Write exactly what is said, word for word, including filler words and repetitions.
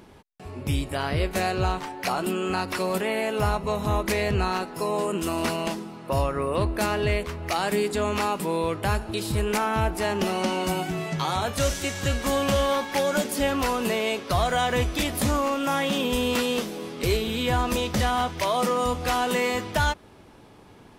বিদায় বেলা কান্না করে লাভ হবে না কোনো, পরকালে পারি জমাবো ডাকিস না যেন। আজ অতীত গুলো পড়ছে মনে, করার কিছু নাই, এই আমিটা পরকালে তা